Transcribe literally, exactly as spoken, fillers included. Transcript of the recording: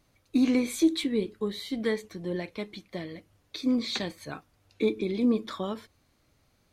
Il est situé au sud-est de la capitale Kinshasa et est limitrophe